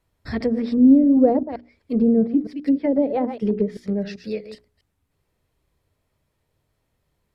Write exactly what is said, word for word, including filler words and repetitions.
hatte sich Neil Webb in die Notizbücher der Erstligisten gespielt.